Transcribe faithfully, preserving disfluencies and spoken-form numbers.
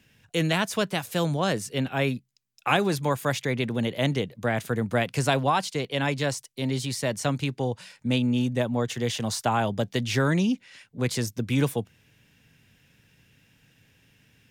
And that's what that film was. And I I was more frustrated when it ended, Bradford and Brett, because I watched it and I just, and as you said, some people may need that more traditional style, but the journey, which is the beautiful